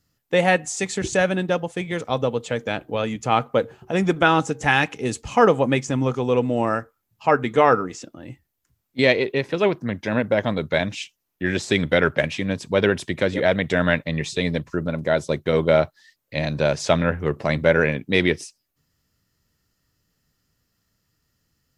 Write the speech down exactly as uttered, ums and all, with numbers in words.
they had six or seven in double figures. I'll double check that while you talk, but I think the balanced attack is part of what makes them look a little more hard to guard recently. Yeah, it, it feels like with McDermott back on the bench, you're just seeing better bench units, whether it's because you add McDermott and you're seeing the improvement of guys like Goga and uh, Sumner who are playing better. And maybe it's